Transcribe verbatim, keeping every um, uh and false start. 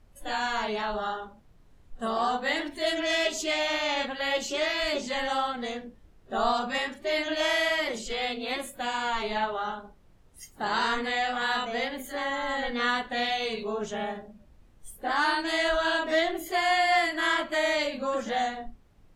stajała. To bym w tym lesie, w lesie zielonym, to bym w tym lesie nie stajała. Stanęłabym se na tej górze, stanęłabym se na tej górze.